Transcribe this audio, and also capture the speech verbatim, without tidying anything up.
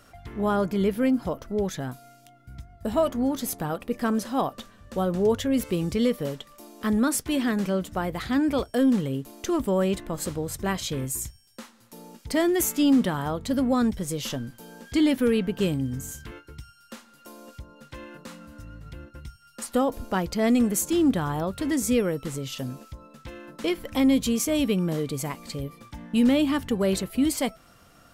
while delivering hot water. The hot water spout becomes hot while water is being delivered and must be handled by the handle only to avoid possible splashes. Turn the steam dial to the one position. Delivery begins. Stop by turning the steam dial to the zero position. If energy saving mode is active, you may have to wait a few seconds